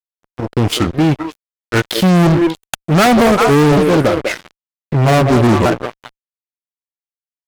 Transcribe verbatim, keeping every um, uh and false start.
concebi é que nada é verdade. Nada é verdade.